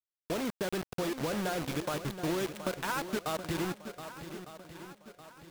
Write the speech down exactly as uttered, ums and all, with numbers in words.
twenty-seven point one nine gigabytes of storage, but after updating